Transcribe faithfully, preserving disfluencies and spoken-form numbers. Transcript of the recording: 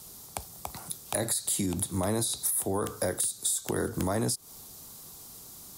x cubed minus four x squared minus